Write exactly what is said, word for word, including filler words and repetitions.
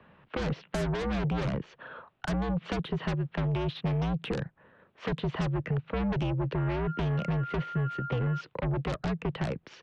First, by wrong ideas, I mean such as have a foundation in nature, such as have a conformity with the real being and existence of things or with their archetypes,